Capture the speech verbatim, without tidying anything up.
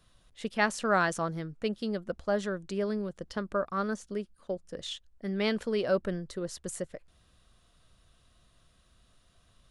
She cast her eyes on him, thinking of the pleasure of dealing with a temper honestly coltish and manfully open to a specific.